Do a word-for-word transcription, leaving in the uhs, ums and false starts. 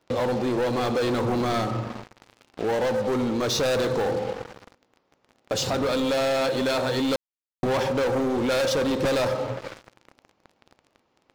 الأرض وما بينهما ورب المشارق. أشهد أن لا إله إلا الله وحده لا شريك له